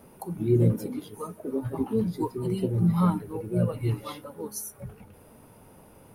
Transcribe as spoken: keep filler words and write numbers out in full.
kubibagirirwa ahubwo ari impano y'Abanyarwanda bose